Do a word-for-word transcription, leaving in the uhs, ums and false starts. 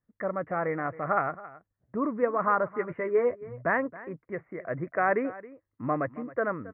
कर्मचारिणा सह दुर्व्यवहारस्य विषये बैंक इत्यस्य अधिकारी मम चिन्तनं